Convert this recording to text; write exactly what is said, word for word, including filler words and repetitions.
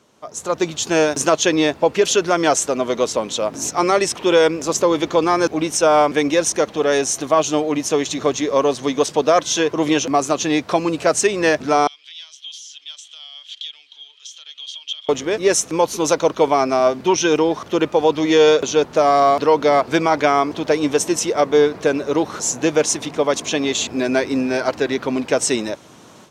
Strategiczne znaczenie po pierwsze dla miasta Nowego Sącza. Z analiz, które zostały wykonane, ulica Węgierska, która jest ważną ulicą, jeśli chodzi o rozwój gospodarczy, również ma znaczenie komunikacyjne dla wyjazdu z miasta w kierunku Starego Sącza choćby. Jest mocno zakorkowana, duży ruch, który powoduje, że ta droga wymaga tutaj inwestycji, aby ten ruch zdywersyfikować, przenieść na inne arterie komunikacyjne.